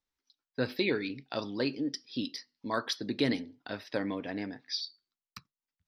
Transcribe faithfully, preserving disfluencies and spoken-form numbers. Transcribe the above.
The theory of latent heat marks the beginning of thermodynamics.